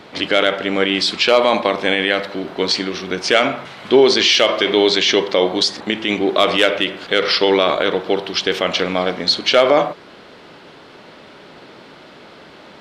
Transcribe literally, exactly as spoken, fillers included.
Aplicarea primăriei Suceava în parteneriat cu Consiliul Județean. douăzeci și șapte douăzeci și opt august, meetingul aviatic Air Show la aeroportul Ștefan cel Mare din Suceava.